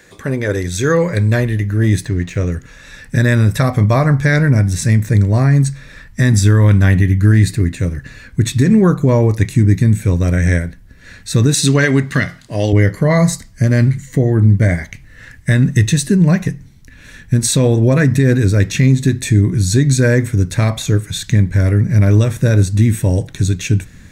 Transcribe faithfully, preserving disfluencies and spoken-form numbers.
printing at a zero and ninety degrees to each other. And then in the top and bottom pattern, I did the same thing, lines and zero and ninety degrees to each other, which didn't work well with the cubic infill that I had. So this is the way it would print, all the way across and then forward and back. And it just didn't like it. And so what I did is I changed it to zigzag for the top surface skin pattern, and I left that as default because it should